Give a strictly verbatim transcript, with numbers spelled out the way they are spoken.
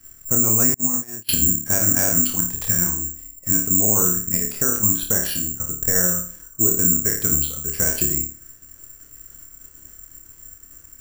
From the Langmore mansion, Adam Adams went to town, and at the morgue made a careful inspection of the pair who had been the victims of the tragedy.